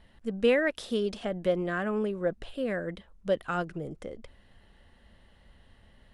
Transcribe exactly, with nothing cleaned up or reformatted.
The barricade had been not only repaired, but augmented.